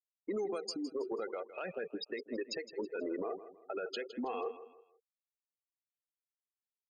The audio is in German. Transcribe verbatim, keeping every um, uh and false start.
Innovative oder gar freiheitlich denkende Tech-Unternehmer à la Jack Ma